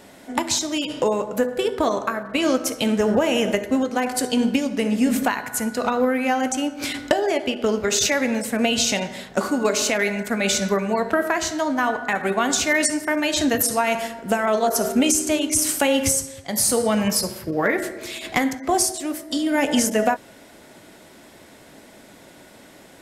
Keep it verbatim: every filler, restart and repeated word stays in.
Actually, uh, the people are built in the way that we would like to inbuild the new facts into our reality. Earlier people were sharing information, uh, who were sharing information were more professional. Now everyone shares information. That's why there are lots of mistakes, fakes, and so on and so forth. And post-truth era is the